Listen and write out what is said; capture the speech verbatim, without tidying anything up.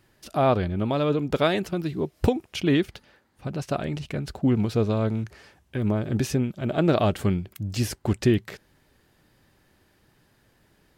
Adrian, der normalerweise um dreiundzwanzig Uhr Punkt schläft, fand das da eigentlich ganz cool, muss er sagen. Äh, mal ein bisschen eine andere Art von Diskothek.